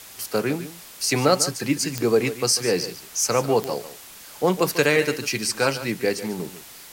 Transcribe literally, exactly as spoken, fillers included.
Вторым в семнадцать тридцать говорит по связи. Сработал. Он повторяет это через каждые пять минут.